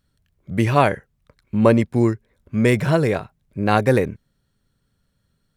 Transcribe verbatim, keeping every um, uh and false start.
Bihar, Manipur, Meghalaya, Nagaland